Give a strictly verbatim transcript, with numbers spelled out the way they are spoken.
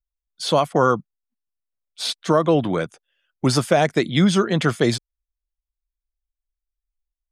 software struggled with was the fact that user interface